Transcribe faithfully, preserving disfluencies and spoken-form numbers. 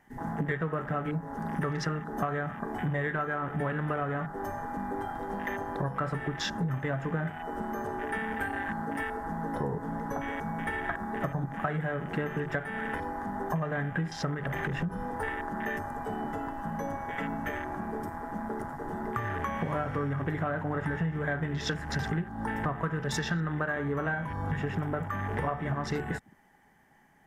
Date of birth आ गई, domicile आ गया, married आ गया, मोबाइल नंबर आ गया। तो आपका सब कुछ यहाँ पे आ चुका है। तो अब हम I have carefully check all the entries, submit application. तो यहाँ पे लिखा हुआ है congratulation you have been registered successfully. तो आपका जो रजिस्ट्रेशन नंबर है ये वाला है रजिस्ट्रेशन नंबर। तो आप यहाँ से इस